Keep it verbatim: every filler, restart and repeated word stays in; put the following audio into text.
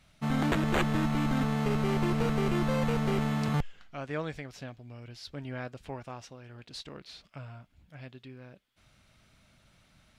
Uh, the only thing with sample mode is when you add the fourth oscillator, it distorts. Uh, I had to do that.